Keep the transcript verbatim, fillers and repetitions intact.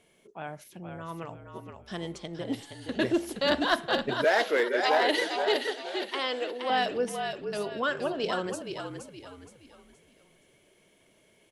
are phenomenal, phenomenal, pun intended. exactly, exactly. And what was, what was so one, one of the elements of the elements of the elements of the elements.